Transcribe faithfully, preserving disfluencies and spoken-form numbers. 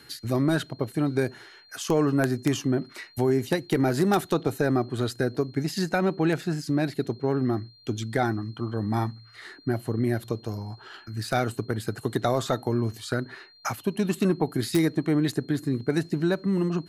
δομές που απευθύνονται σε όλους να ζητήσουμε βοήθεια. Και μαζί με αυτό το θέμα που σας θέτω, επειδή συζητάμε πολύ αυτές τις μέρες και το πρόβλημα των Τζιγκάνων, των Ρωμά, με αφορμή αυτό το δυσάρεστο περιστατικό και τα όσα ακολούθησαν, αυτού του είδους την υποκρισία για την οποία μιλήσατε πριν στην εκπαίδευση, τη βλέπουμε νομίζω